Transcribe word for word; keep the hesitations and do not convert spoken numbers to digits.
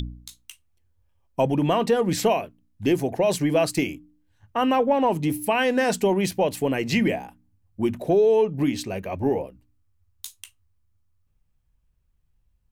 Obudu Mountain Resort dey for Cross River State and na one of the finest tourist spots for Nigeria with cold breeze like abroad.